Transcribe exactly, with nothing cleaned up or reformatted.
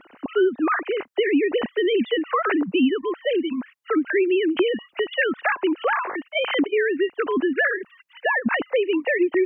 Food Market, they're your destination for unbeatable savings. From premium gifts to show-stopping flowers and irresistible desserts. Start by saving thirty through